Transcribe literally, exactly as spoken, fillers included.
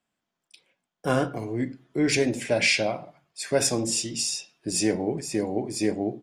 un rue Eugène Flachat, soixante-six, zéro zéro zéro